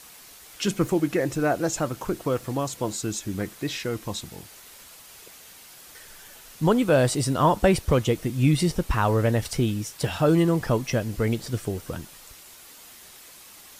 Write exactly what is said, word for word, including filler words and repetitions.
Just before we get into that, let's have a quick word from our sponsors who make this show possible. Monuverse is an art-based project that uses the power of N F Ts to hone in on culture and bring it to the forefront.